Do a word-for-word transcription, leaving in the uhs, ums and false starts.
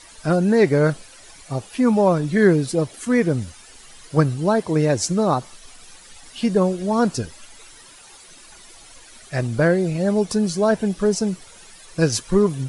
a nigger a few more years of freedom, when likely as not, he don't want it. And Barry Hamilton's life in prison has proved